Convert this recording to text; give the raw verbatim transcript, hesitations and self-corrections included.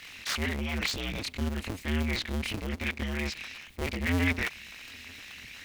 Sweetwater said it's perfect for families, groups, and birthday parties with the new